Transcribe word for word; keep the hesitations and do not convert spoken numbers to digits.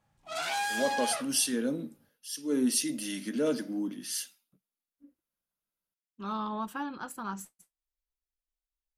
Waṭas n usirem swayes i d-yegla deg wul-is. اه هو فعلا أثر على